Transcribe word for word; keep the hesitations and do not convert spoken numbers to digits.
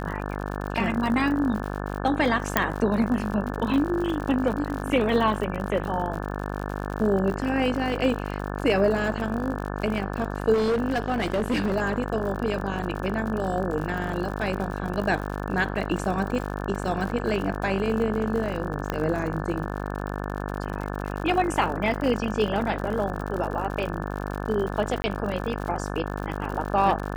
ไปการมานั่งต้องไปรักษาตัวเนี่ยมันแบบโอ๊ยมันแบบเสียเวลาเสียเงินเสียทองโอ้ใช่ใช่ไอเสียเวลาทั้งไอเนี่ยพักฟื้นแล้วก็ไหนจะเสียเวลาที่ตรงโรงพยาบาลอีกไปนั่งรอโหนานแล้วไปบางครั้งก็แบบนัดแบบอีกสองอาทิตย์อีกสองอาทิตย์อะไรเงี้ยไปเรื่อยๆเรื่อยๆโอ้โหเสียเวลาจริงๆเนี่ยวันเสาร์เนี่ยคือจริงๆแล้วหน่อยก็ลงคือแบบว่าเป็นคือเขาจะเป็น community crossfit นะคะแล้วก็